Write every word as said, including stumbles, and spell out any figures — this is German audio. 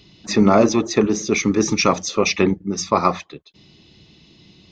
nationalsozialistischen Wissenschaftsverständnis verhaftet.